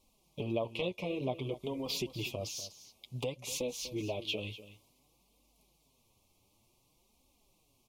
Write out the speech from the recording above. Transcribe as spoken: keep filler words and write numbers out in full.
Laŭ kelkaj la loknomo signifas dek ses vilaĝoj.